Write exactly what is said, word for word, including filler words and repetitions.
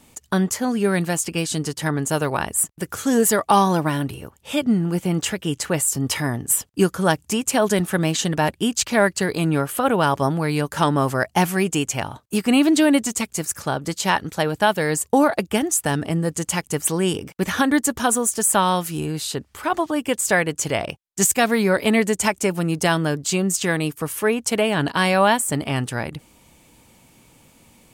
Until your investigation determines otherwise, the clues are all around you, hidden within tricky twists and turns. You'll collect detailed information about each character in your photo album where you'll comb over every detail. You can even join a detectives club to chat and play with others or against them in the Detectives League. With hundreds of puzzles to solve, you should probably get started today. Discover your inner detective when you download June's Journey for free today on iOS and Android.